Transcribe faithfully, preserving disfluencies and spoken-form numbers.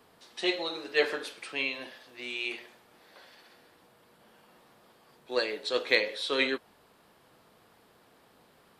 take a look at the difference between the blades. Okay, so your